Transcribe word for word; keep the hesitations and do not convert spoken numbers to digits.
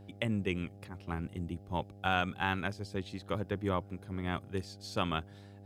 the ending Catalan indie pop. Um, and as I said, she's got her debut album coming out this summer.